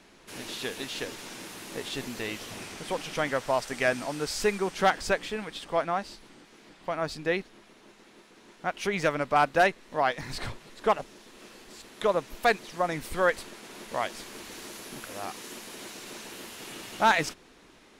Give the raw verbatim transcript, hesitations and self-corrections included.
It should, it should. It should indeed. Let's watch the train go past again on the single track section, which is quite nice. Quite nice indeed. That tree's having a bad day. Right, it's got, it's got a, it's got a fence running through it. Right, look at that. That is